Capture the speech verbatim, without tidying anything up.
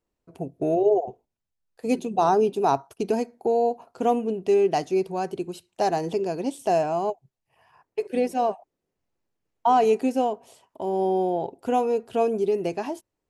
보고 그게 좀 마음이 좀 아프기도 했고 '그런 분들 나중에 도와드리고 싶다.'라는 생각을 했어요. 네 그래서 아 예 그래서 어 그러면 '그런 일은 내가 할 수'